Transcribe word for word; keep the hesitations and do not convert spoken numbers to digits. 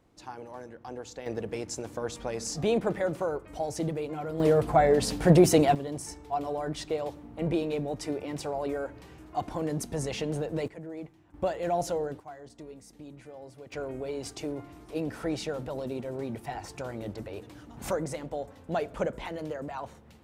Time in order to understand the debates in the first place. Being prepared for policy debate not only requires producing evidence on a large scale and being able to answer all your opponent's positions that they could read, but it also requires doing speed drills, which are ways to increase your ability to read fast during a debate. For example, might put a pen in their mouth